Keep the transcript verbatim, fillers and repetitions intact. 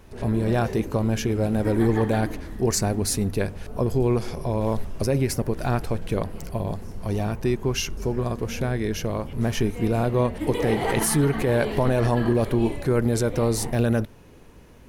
ami a játékkal, mesével nevelő óvodák országos szintje, ahol a, az egész napot áthatja a, a játékos foglalatosság és a mesék világa. Ott egy, egy szürke, panelhangulatú környezet az ellene